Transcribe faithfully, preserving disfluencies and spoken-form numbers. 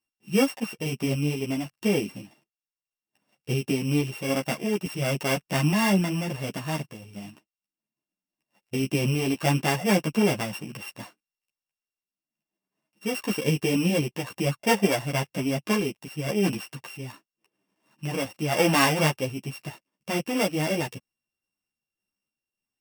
Joskus ei tee mieli mennä töihin. Ei tee mieli seurata uutisia eikä ottaa maailman murheita harteilleen. Ei tee mieli kantaa huolta tulevaisuudesta. Joskus ei tee mieli pohtia kohua herättäviä poliittisia uudistuksia, murehtia omaa urakehitystä tai tulevia eläkettä.